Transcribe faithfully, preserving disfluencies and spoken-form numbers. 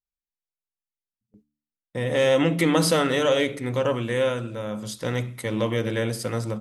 آه، ممكن مثلا ايه رأيك نجرب اللي هي الفستانك الابيض اللي هي لسه نازلة؟